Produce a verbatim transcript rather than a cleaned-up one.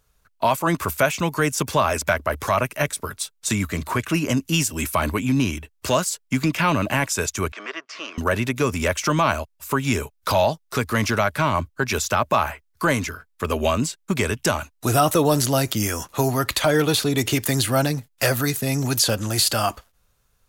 Offering professional-grade supplies backed by product experts so you can quickly and easily find what you need. Plus, you can count on access to a committed team ready to go the extra mile for you. Call, click Grainger dot com, or just stop by. Grainger, for the ones who get it done. Without the ones like you, who work tirelessly to keep things running, everything would suddenly stop.